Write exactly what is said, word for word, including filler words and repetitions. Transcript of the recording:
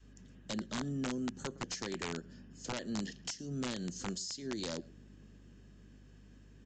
An unknown perpetrator threatened two men from Syria